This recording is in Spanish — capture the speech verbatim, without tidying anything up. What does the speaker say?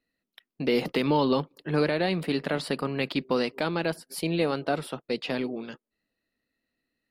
De este modo, logrará infiltrarse con un equipo de cámaras sin levantar sospecha alguna.